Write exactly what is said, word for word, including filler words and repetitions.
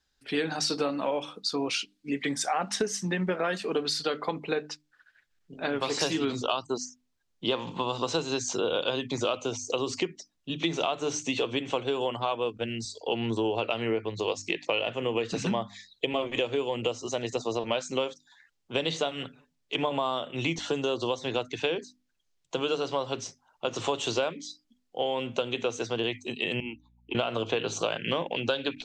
Vielen hast du dann auch so Lieblingsartists in dem Bereich oder bist du da komplett äh, Was heißt flexibel? Lieblingsartist? Ja, wa- was heißt jetzt äh, Lieblingsartist? Also es gibt Lieblingsartists, die ich auf jeden Fall höre und habe, wenn es um so halt Ami-Rap und sowas geht. Weil einfach nur, weil ich das Mhm. immer, immer wieder höre und das ist eigentlich das, was am meisten läuft. Wenn ich dann immer mal ein Lied finde, so was mir gerade gefällt, dann wird das erstmal halt, halt sofort shazamt und dann geht das erstmal direkt in, in, in eine andere Playlist rein. Ne? Und dann gibt